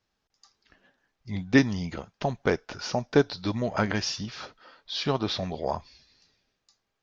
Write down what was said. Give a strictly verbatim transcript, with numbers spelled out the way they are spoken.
Il dénigre, tempête, s'entête de mots agressifs, sûr de son droit.